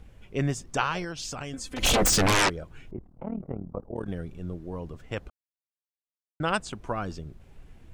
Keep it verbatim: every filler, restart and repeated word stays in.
In this dire science fiction scenario, it's anything but ordinary in the world of hip-hop. Not surprising